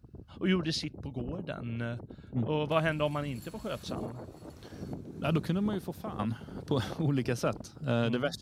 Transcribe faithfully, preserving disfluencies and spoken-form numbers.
och gjorde sitt på gården. Mm. Och vad hände om man inte var skötsam? Ja, då kunde man ju få fan på olika sätt. Mm. Det värsta